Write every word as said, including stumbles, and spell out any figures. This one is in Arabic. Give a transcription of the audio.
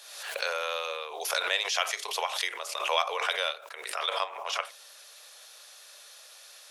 آه وفي الماني مش عارف يكتب صباح الخير مثلا، اللي هو اول حاجه كان بيتعلمها مش عارف